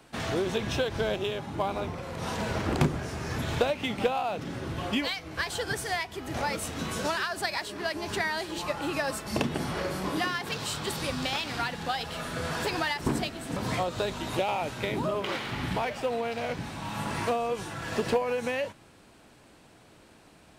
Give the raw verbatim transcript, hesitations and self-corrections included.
Losing chick right here, finally. Thank you, God. You. I, I should listen to that kid's advice. When I was like, I should be like Nick Charlie, he, go, he goes, no, I think you should just be a man and ride a bike. I think I might have to take his. Oh, thank you, God. Game's Woo. over. Mike's the winner of the tournament.